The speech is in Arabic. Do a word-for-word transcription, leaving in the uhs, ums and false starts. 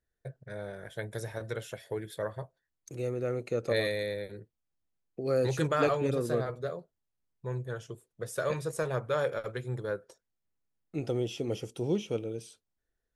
آه عشان كذا حد رشحه لي بصراحة. جامد، اعمل كده طبعا. آه ممكن وتشوف بقى بلاك أول ميرور مسلسل برضه. هبدأه، ممكن أشوف، بس أول مسلسل هبدأه هيبقى بريكنج باد. انت مش ما شفتهوش ولا لسه؟